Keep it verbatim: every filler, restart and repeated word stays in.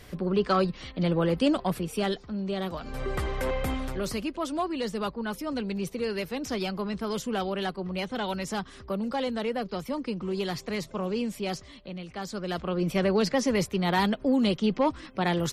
Se publica hoy en el Boletín Oficial de Aragón. Los equipos móviles de vacunación del Ministerio de Defensa ya han comenzado su labor en la comunidad aragonesa con un calendario de actuación que incluye las tres provincias. En el caso de la provincia de Huesca se destinarán un equipo para los